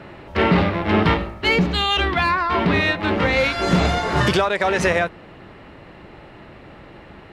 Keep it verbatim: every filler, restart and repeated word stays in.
Ich lade euch alle sehr herzlich